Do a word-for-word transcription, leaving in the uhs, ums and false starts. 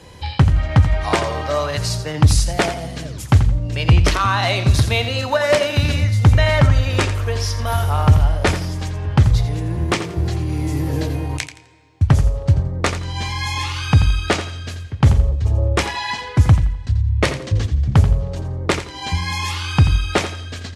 Although it's been said many times, many ways, Merry Christmas to you.